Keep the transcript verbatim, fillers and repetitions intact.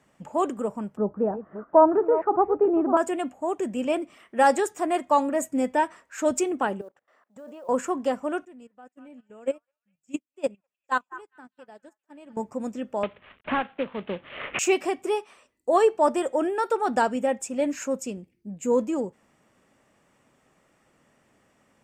Vote গ্রহণ প্রক্রিয়া। কংগ্রেসের সভাপতি নির্বাচনে ভোট দিলেন রাজস্থানের কংগ্রেস নেতা সচিন পাইলট। যদি অশোক গেহলট নির্বাচনে লড়ে জিততেন তাহলে তাকে রাজস্থানের মুখ্যমন্ত্রী পদ ছাড়তে হতো। সেক্ষেত্রে ওই পদের অন্যতম দাবিদার ছিলেন সচিন। যদিও